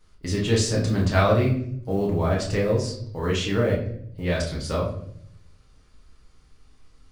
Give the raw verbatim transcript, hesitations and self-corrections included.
Is it just sentimentality, old wives' tales, or is she right? He asked himself.